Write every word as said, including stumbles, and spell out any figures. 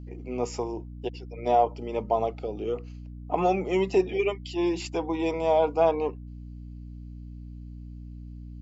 nasıl yaşadım, ne yaptım yine bana kalıyor. Ama um- ümit ediyorum ki işte bu yeni yerde hani